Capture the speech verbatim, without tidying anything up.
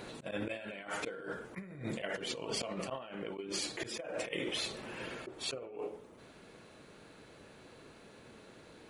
And then after after some time, it was cassette tapes. So